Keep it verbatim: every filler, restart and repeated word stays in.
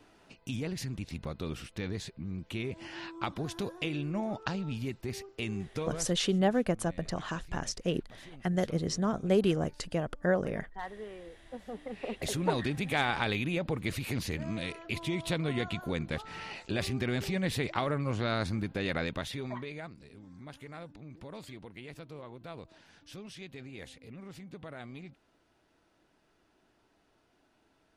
Y ya les anticipo a todos ustedes que ha puesto el no hay billetes en todas... Well, says she never gets up until half past eight, and that it is not ladylike to get up earlier. Es una auténtica alegría porque, fíjense, estoy echando yo aquí cuentas. Las intervenciones, eh, ahora nos las detallará de Pasión Vega, eh, más que nada por ocio, porque ya está todo agotado. Son siete días en un recinto para mil...